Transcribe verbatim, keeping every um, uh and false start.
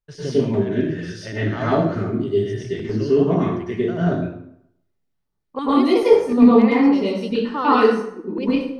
disappointment is and how come it has taken so long to get done. Well, this is momentous because with